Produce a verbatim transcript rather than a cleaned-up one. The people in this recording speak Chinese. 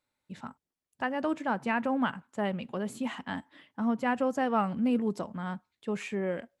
地方。大家都知道加州嘛，在美国的西海岸，然后加州再往内陆走呢，就是